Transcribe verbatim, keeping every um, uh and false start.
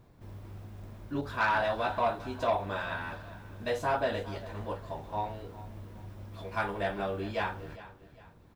ลูกค้าแล้วว่าตอนที่จองมาได้ทราบรายละเอียดทั้งหมดของห้องของทางโรงแรมเราหรือยัง